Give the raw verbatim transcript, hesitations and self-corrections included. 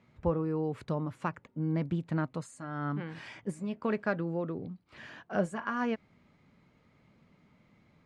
podporuju v tom fakt nebýt na to sám. Hmm. Z několika důvodů. Za A je